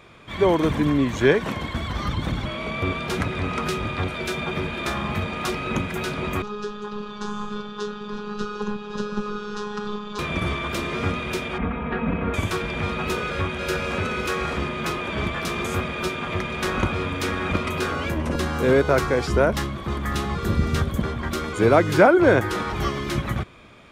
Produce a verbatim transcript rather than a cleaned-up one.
de orada dinleyecek. Evet arkadaşlar. Zehra güzel mi?